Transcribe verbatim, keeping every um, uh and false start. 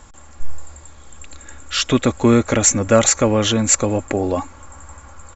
что такое краснодарского женского пола